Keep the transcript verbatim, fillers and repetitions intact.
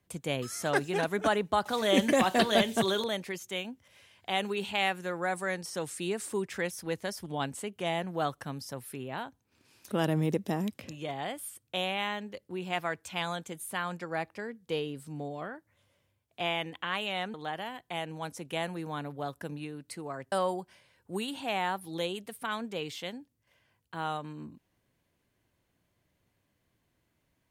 today. So, you know, everybody buckle in, buckle in. It's a little interesting. And we have the Reverend Sophia Futris with us once again. Welcome, Sophia. Glad I made it back. Yes. And we have our talented sound director, Dave Moore. And I am Letta. And once again, we want to welcome you to our show. We have laid the foundation. Um,